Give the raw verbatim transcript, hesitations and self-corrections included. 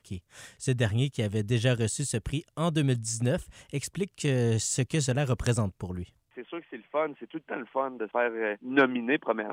Hockey. Ce dernier, qui avait déjà reçu ce prix en deux mille dix-neuf, explique euh, ce que cela représente pour lui. C'est sûr que c'est le fun, c'est tout le temps le fun de se faire euh, nominer premièrement.